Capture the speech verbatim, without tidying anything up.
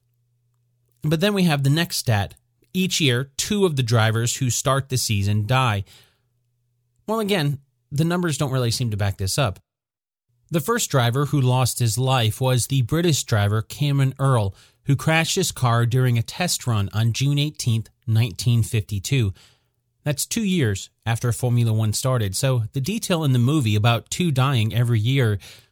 But then we have the next stat. Each year, two of the drivers who start the season die. Well, again, the numbers don't really seem to back this up. The first driver who lost his life was the British driver Cameron Earl, who crashed his car during a test run on June eighteenth, nineteen fifty-two. That's two years after Formula One started, so the detail in the movie about two dying every year